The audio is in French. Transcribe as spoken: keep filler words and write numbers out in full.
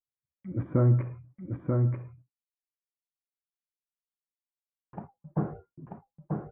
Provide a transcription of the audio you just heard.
cinq, cinq.